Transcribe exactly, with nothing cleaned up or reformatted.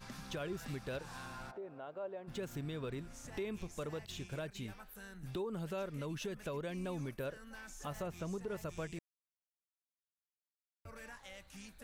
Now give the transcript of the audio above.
चाळीस मीटर ते नागालँडच्या सीमेवरील टेम्प पर्वत शिखराची दोन हजार नऊशे चौऱ्याण्णव मीटर असा समुद्र सपाटी